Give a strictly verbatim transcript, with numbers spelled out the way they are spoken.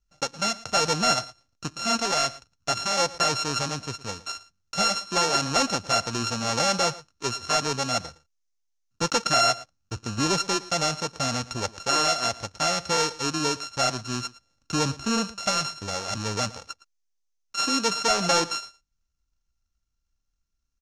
but not quite enough to counteract the higher prices and interest rates. Cash flow on rental properties in Orlando is harder than ever. Book a call with the Real Estate Financial Planner to apply our proprietary eighty-eight strategies to improve cash flow on your rentals. See the show notes